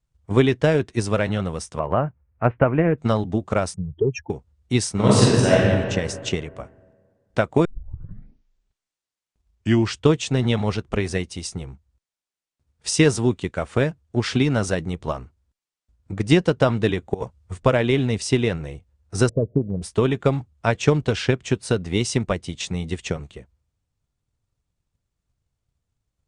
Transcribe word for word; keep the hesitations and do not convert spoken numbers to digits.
Вылетают из вороненого ствола, оставляют на лбу красную точку и сносят заднюю часть черепа. Такой и уж точно не может произойти с ним. Все звуки кафе ушли на задний план. Где-то там далеко, в параллельной вселенной, за соседним столиком о чем-то шепчутся две симпатичные девчонки.